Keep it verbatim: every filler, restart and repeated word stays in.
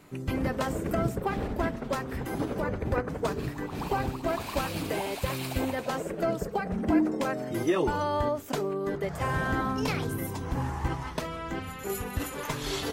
And the bus goes quack, quack, quack, quack, quack, quack, quack, quack, quack, the duck. And the bus goes quack, quack, quack, Yo. all through the town. Nice.